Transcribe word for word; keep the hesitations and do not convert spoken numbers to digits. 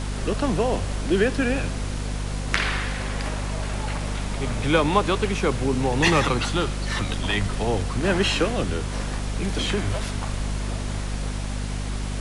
Låt han vara. Du vet hur det är. Glöm att jag tycker köra boll med honom när jag tagit slut. Lägg av. Kom igen, vi kör nu. Inte tjuv.